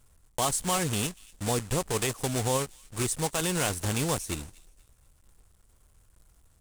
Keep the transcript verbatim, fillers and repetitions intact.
পাচমাৰহি মধ্য প্ৰদেশসমূহৰ গ্ৰীষ্মকালীন ৰাজধানীও আছিল।